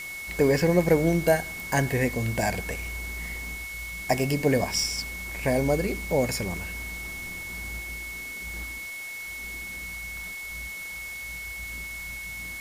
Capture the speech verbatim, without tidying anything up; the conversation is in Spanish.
te voy a hacer una pregunta antes de contarte. ¿A qué equipo le vas? ¿Real Madrid o Barcelona?